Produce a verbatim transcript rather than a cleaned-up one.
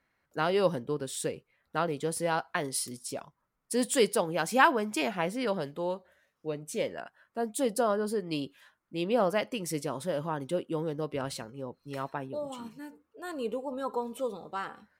然后又有很多的税，然后你就是要按时缴，这是最重要。其他文件还是有很多文件啊，但最重要就是你你没有在定时缴税的话，你就永远都不要想你有你要办永居。哇，那那你如果没有工作怎么办？